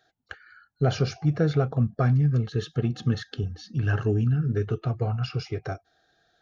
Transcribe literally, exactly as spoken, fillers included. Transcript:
La sospita és la companya dels esperits mesquins i la ruïna de tota bona societat.